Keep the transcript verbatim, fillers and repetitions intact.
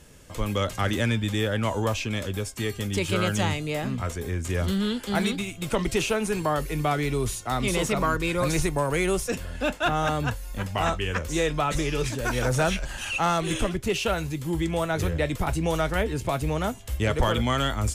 But at the end of the day, I'm not rushing it. I just taking the taking journey your time, yeah, as it is, yeah. Mm-hmm, mm-hmm. And the, the, the competitions in Bar in Barbados. Um, you so say Barbados. I'm gonna say Barbados. um, in Barbados. Uh, yeah, in Barbados. You understand? Um, the competitions, the Groovy Monarchs. Yeah. They're the Party Monarch, right? It's Party Monarch. Yeah, Party Monarch and